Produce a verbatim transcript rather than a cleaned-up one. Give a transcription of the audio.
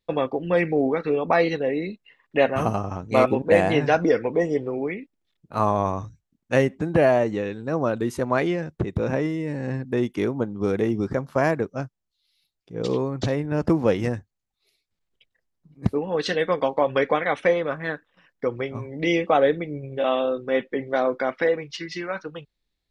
xong mà cũng mây mù các thứ nó bay trên đấy, đẹp lắm. Ờ, nghe Mà một cũng bên nhìn đã. ra biển, một bên nhìn núi. Ờ, đây tính ra giờ nếu mà đi xe máy á, thì tôi thấy ờ, đi kiểu mình vừa đi vừa khám phá được á, kiểu thấy nó thú vị ha. Đúng rồi, trên đấy còn có còn mấy quán cà phê mà ha, kiểu Ờ, mình đi qua đấy mình ờ, mệt mình vào cà phê mình chill chill các thứ mình